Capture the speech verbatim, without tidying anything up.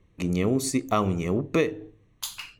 nyeusi au nyeupe?